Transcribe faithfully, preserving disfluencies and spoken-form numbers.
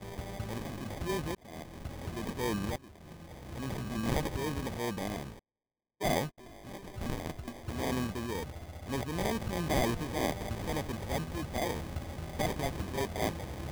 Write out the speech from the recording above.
As the man came by with his axe and set up a dreadful fire, that was like a great effort.